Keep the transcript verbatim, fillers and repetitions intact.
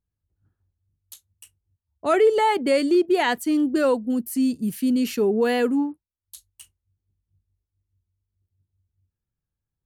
Orílẹ̀-èdè Libya ti ń gbé ogun ti ìfiniṣòwò ẹrú.